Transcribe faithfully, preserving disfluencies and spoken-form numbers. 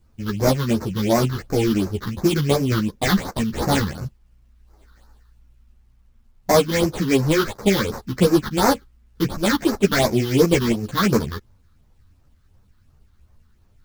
the governments of the largest polluters, which include among them the U S and China, are going to reverse course, because it's not, it's not just about limiting carbon